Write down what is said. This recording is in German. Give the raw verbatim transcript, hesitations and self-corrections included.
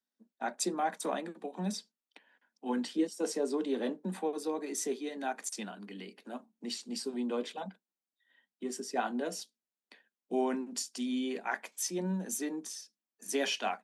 Aktienmarkt so eingebrochen ist. Und hier ist das ja so, die Rentenvorsorge ist ja hier in Aktien angelegt, ne? Nicht, nicht so wie in Deutschland. Hier ist es ja anders. Und die Aktien sind sehr stark